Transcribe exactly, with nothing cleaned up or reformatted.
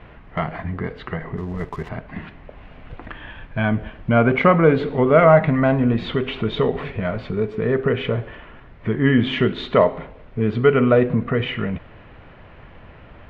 Right, I think that's great, we'll work with that. Um, now the trouble is, although I can manually switch this off here, so that's the air pressure, the ooze should stop, there's a bit of latent pressure in.